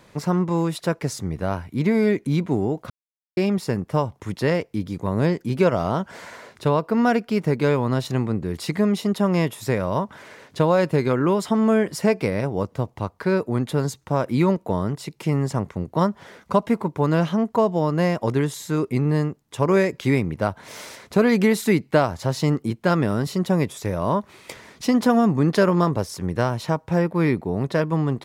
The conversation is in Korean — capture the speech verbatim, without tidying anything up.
삼 부 시작했습니다. 일요일 이 부 게임센터 부제 이기광을 이겨라. 저와 끝말잇기 대결 원하시는 분들 지금 신청해 주세요. 저와의 대결로 선물 세 개, 워터파크, 온천 스파 이용권, 치킨 상품권, 커피 쿠폰을 한꺼번에 얻을 수 있는 절호의 기회입니다. 저를 이길 수 있다, 자신 있다면 신청해 주세요. 신청은 문자로만 받습니다. 샵 팔구일공, 짧은 문자